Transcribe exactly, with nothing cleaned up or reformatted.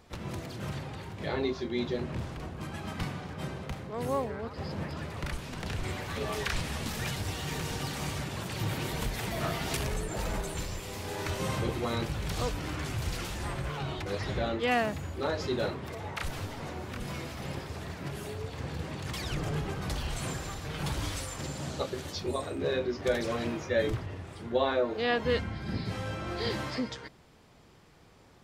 Yeah, I need to regen. Whoa, whoa, what is that? Good one. Oh. Nicely done. Yeah. Nicely done. What on earth is going on in this game? It's wild. Yeah, the